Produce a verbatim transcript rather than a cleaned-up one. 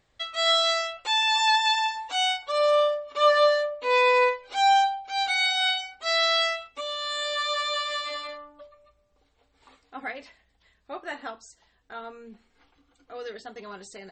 All right, hope that helps. Um, oh, there was something I wanted to say